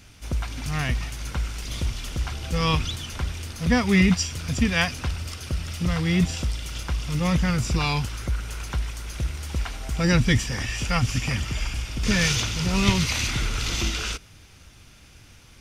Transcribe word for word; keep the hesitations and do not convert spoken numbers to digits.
Alright. So, I've got weeds. I see that. See my weeds. I'm going kind of slow. So I gotta fix that. Stop the camera. Okay, I got a little